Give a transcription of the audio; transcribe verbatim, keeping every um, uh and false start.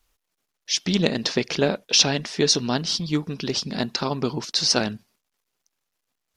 Spieleentwickler scheint für so manchen Jugendlichen ein Traumberuf zu sein.